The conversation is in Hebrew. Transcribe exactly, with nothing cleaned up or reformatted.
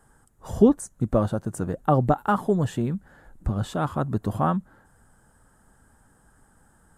חוץ מפרשת תצווה. ארבעה חומשים, פרשה אחת בתוכם,